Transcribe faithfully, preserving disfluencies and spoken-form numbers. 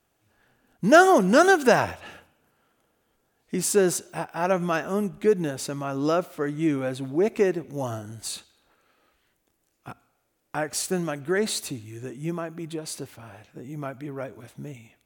No, none of that. He says, out of my own goodness and my love for you as wicked ones, I, I extend my grace to you that you might be justified, that you might be right with me.